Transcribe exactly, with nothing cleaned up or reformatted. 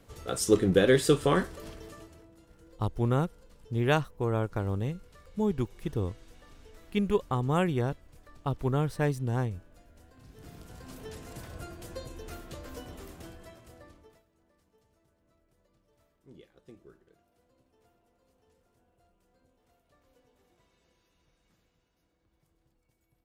That's looking better so far. আপোনাক নিৰাশ কৰাৰ কাৰণে মই দুঃখিত, কিন্তু আমাৰ ইয়াত আপোনাৰ সাইজ নাই। Yeah, I think we're good.